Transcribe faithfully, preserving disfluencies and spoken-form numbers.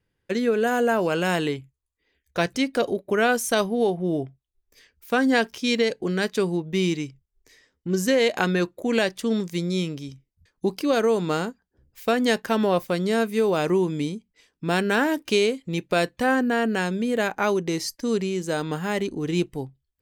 waliolala walale. Katika ukurasa huo huo, fanya kile unachohubiri. Mzee amekula chumvi nyingi. Ukiwa Roma, fanya kama wafanyavyo Warumi, maana yake ni patana na mila au desturi za mahali ulipo.